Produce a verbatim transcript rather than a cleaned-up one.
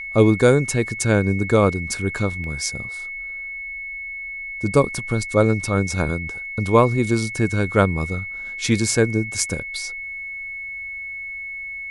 I will go and take a turn in the garden to recover myself." The doctor pressed Valentine's hand, and while he visited her grandmother, she descended the steps.